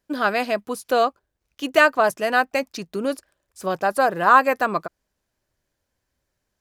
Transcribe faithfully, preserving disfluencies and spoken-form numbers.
हांवें हें पुस्तक कित्याक वाचलें ना तें चिंतूनच स्वताचो राग येता म्हाका.